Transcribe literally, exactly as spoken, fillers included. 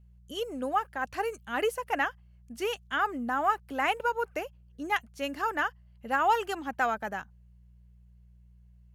ᱤᱧ ᱱᱚᱶᱟ ᱠᱟᱛᱷᱟ ᱨᱮᱧ ᱟᱹᱲᱤᱥ ᱟᱠᱟᱱᱟ ᱡᱮ ᱟᱢ ᱱᱟᱶᱟ ᱠᱞᱟᱭᱮᱱᱴ ᱵᱟᱵᱚᱫᱛᱮ ᱤᱧᱟᱹᱜ ᱪᱮᱸᱜᱷᱟᱣᱱᱟ ᱨᱟᱣᱟᱞ ᱜᱮᱢ ᱦᱟᱛᱟᱣ ᱟᱠᱟᱫᱟ ᱾